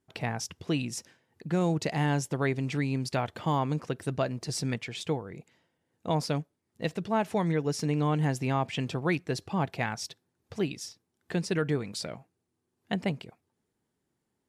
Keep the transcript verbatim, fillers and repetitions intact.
podcast, please go to as the raven dreams dot com and click the button to submit your story. Also, if the platform you're listening on has the option to rate this podcast, please consider doing so. And thank you.